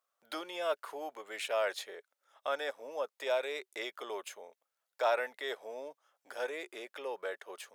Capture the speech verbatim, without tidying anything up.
દુનિયા ખૂબ વિશાળ છે અને હું અત્યારે એકલો છું કારણ કે હું ઘરે એકલો બેઠો છું.